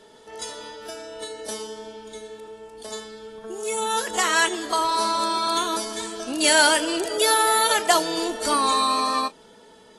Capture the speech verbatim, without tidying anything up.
Nhớ đàn bò nhện nhớ đông cò